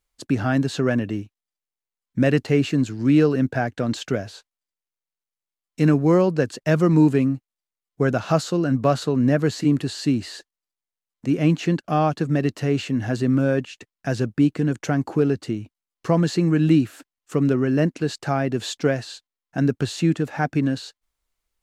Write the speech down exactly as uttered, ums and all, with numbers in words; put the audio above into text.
behind the serenity, meditation's real impact on stress. In a world that's ever-moving, where the hustle and bustle never seem to cease, the ancient art of meditation has emerged as a beacon of tranquility, promising relief from the relentless tide of stress and the pursuit of happiness.